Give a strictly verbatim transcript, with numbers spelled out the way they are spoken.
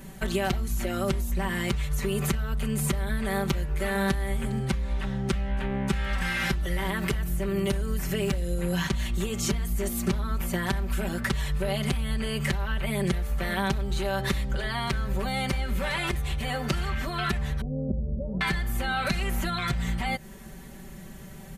You're so sly, sweet talking son of a gun. Well, I've got some news for you. You're just a small-time crook, red-handed caught, and I found your glove. When it rains, it will pour. I'm sorry, so